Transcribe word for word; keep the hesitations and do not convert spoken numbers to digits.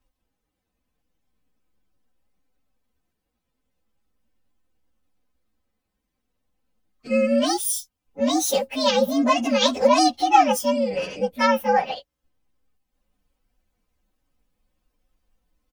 ماشي ماشي اوكي، عايزين برضه ميعاد قريب كده علشان نطلع سوا قريب.